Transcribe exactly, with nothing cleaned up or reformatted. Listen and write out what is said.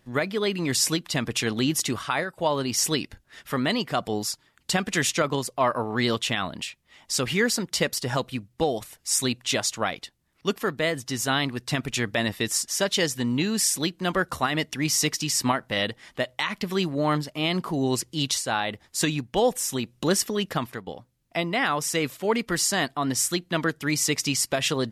Regulating your sleep temperature leads to higher quality sleep. For many couples, temperature struggles are a real challenge. So here are some tips to help you both sleep just right. Look for beds designed with temperature benefits, such as the new Sleep Number Climate three sixty Smart Bed that actively warms and cools each side so you both sleep blissfully comfortable. And now, save forty percent on the Sleep Number three sixty Special Edition